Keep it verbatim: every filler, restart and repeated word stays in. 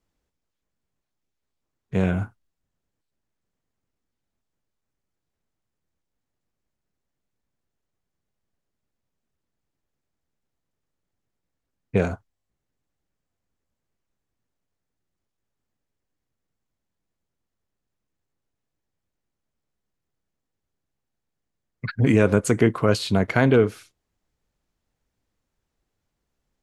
Yeah. Yeah. Yeah, that's a good question. I kind of